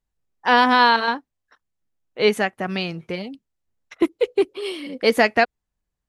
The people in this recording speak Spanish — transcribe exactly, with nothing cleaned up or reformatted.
Ajá, exactamente. Exactamente.